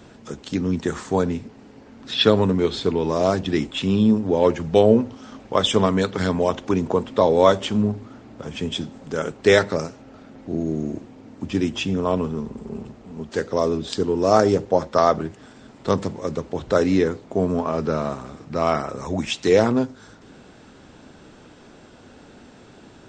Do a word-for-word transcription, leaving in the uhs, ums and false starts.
aqui no interfone, chama no meu celular direitinho, o áudio bom, o acionamento remoto por enquanto está ótimo, a gente tecla o, o direitinho lá no, no teclado do celular e a porta abre, tanto a da portaria como a da, da rua externa.